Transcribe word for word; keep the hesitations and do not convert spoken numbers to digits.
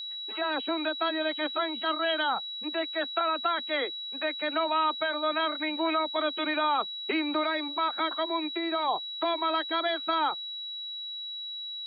Ya es un detalle de que está en carrera, de que está al ataque, de que no va a perdonar ninguna oportunidad. Indurain baja como un tiro, toma la cabeza.